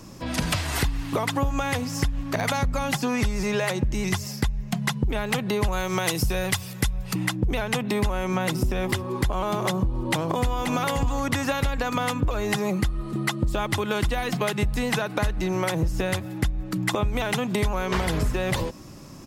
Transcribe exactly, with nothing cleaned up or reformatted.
Compromise never comes too easy like this. Me, I know they want myself. Me, I know they want myself. Uh-uh. Oh, one man food is another man poison. So I apologize for the things that I did myself. But me, I know they want myself.